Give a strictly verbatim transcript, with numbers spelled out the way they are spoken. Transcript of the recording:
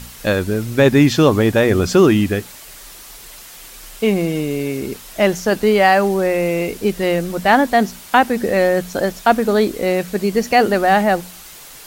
Hvad er det, I sidder med i dag, eller sidder I i dag? Øh, altså, det er jo øh, et øh, moderne dansk træbyg, øh, træbyggeri, øh, fordi det skal det være her